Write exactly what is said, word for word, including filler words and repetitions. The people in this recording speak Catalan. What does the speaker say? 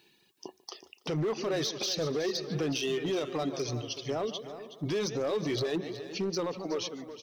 També ofereix serveis d'enginyeria de plantes industrials, des del disseny fins a la comercialització.